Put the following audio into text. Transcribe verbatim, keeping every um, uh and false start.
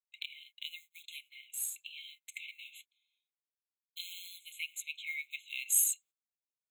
and, and our real-timeness and kind of all the things we carry with us